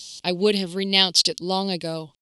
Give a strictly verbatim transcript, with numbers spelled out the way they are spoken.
I would have renounced it long ago.